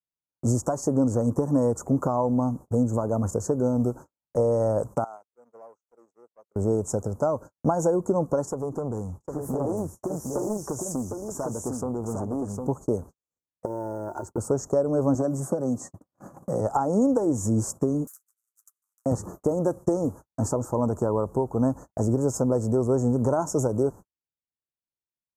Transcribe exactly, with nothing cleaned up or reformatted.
Está chegando já a internet, com calma, bem devagar, mas está chegando. É, tá dando lá os três G, quatro G, etc e tal. Mas aí o que não presta vem também. Templica-se, sabe, a questão do evangelismo. Por quê? É, as pessoas querem um evangelho diferente. É, ainda existem, que ainda tem, nós estávamos falando aqui agora há pouco, né? As igrejas da Assembleia de Deus hoje, graças a Deus,